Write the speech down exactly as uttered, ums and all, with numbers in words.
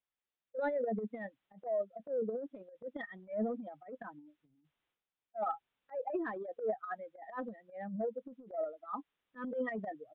ကျမရဲ့ radiation အတော်အဆိုးဆုံးချိန်ပဲ distance အနည်းဆုံးချိန်ကဘိုက်စာနေတယ်ဆိုရင်အဲ့တော့အဲ့အဲ့ဟာကြီးကသူ့ရဲ့အားနေကြအဲ့ဒါဆိုရင်အများအားမဟုတ်တစ်ခုခုတော့လည်းကောင်း something like that လို့